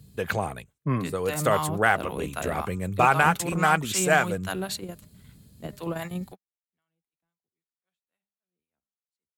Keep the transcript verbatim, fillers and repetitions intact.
declining. Hmm. So it starts rapidly dropping. And by nineteen ninety-seven, ne tulee niin kuin